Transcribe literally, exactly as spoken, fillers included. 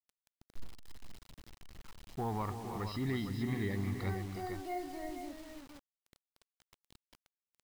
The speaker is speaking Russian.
Повар Василий Емельяненко.